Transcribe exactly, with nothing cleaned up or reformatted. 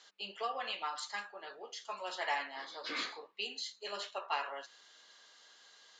Inclou animals tan coneguts com les aranyes, els escorpins i les paparres.